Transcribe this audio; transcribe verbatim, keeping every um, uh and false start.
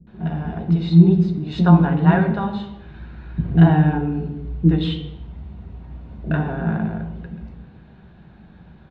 Uh, het is niet je standaard luiertas. Um, dus uh,